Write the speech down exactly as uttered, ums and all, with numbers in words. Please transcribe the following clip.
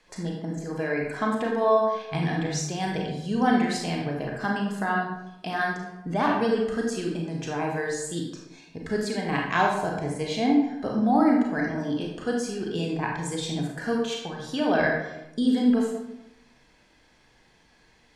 to make them feel very comfortable and understand that you understand where they're coming from. And that really puts you in the driver's seat. It puts you in that alpha position, but more importantly, it puts you in that position of coach or healer even before